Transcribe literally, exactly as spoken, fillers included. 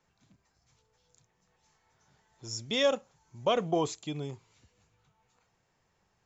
сбер барбоскины